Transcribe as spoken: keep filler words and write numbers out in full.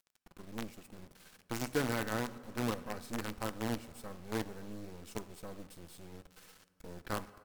på Vinicius, men jeg synes den her gang, og det må jeg bare sige, han pakker Vinicius sammen. Jeg ved ikke, hvordan I så det så ud til sin kamp.